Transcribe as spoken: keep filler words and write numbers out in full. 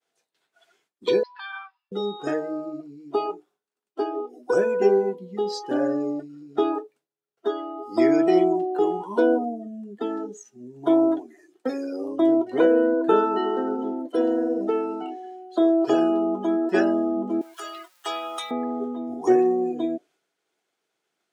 Gently, babe, where did you stay? You didn't come home this morning till the break of day. So tell me, tell me, where